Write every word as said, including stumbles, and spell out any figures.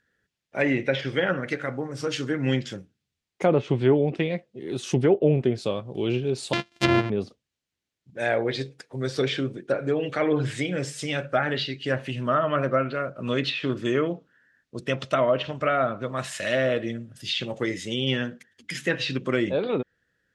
Aí, tá chovendo? Aqui acabou, começou a chover muito. Cara, choveu ontem, é- choveu ontem só. Hoje é só mesmo. É, hoje começou a chover, tá- deu um calorzinho assim à tarde, achei que ia firmar, mas agora já à noite choveu. O tempo tá ótimo pra ver uma série, assistir uma coisinha. O que você tem assistido por É aí? verdade.